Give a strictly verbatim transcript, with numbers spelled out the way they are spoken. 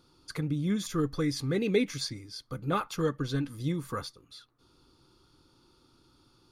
It can be used to replace many matrices, but not to represent view frustums.